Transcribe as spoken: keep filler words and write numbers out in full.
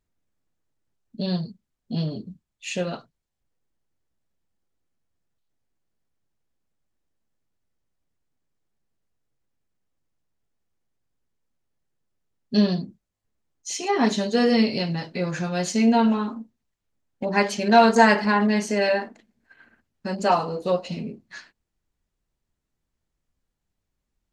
嗯嗯，是的。嗯，新海诚最近也没有什么新的吗？我还停留在他那些很早的作品里。